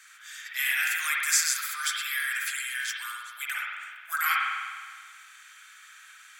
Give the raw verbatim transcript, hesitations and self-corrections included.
And I feel like this is the first year in a few years where we don't, we're not